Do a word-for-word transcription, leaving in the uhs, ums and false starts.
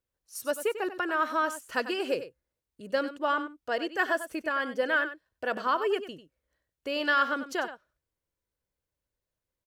स्वस्य कल्पनाः स्थगेः। इदं त्वां परितः स्थितान् जनान् प्रभावयति, तेनाहं च